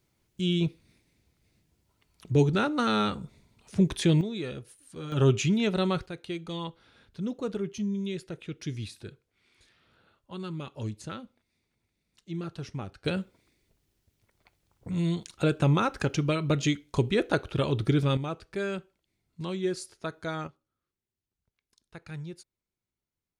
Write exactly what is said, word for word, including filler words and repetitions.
I Bogdana funkcjonuje w rodzinie w ramach takiego, ten układ rodzinny nie jest taki oczywisty. Ona ma ojca i ma też matkę, ale ta matka, czy bardziej kobieta, która odgrywa matkę, no jest taka, taka nieco